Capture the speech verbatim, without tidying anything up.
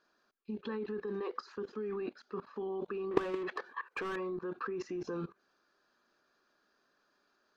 He played with the Knicks for three weeks before being waived during the preseason.